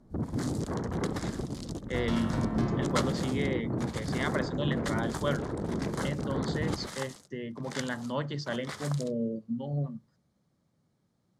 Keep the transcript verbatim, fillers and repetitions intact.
el, el pueblo sigue, como que sigue apareciendo en la entrada del pueblo. Entonces, este, como que en las noches salen como unos,